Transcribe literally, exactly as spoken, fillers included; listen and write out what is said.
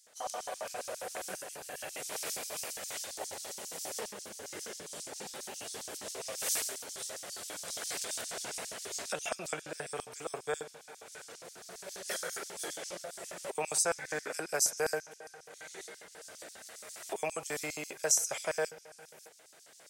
الحمد لله رب الأرباب ومسبب الأسباب ومجري السحاب